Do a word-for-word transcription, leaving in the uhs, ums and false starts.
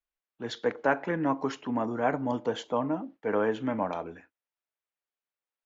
L'espectacle no acostuma a durar molta estona però és memorable.